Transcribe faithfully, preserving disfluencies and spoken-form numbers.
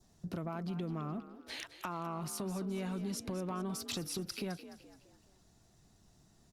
provádí doma a jsou hodně, hodně spojováno s předsudky, jak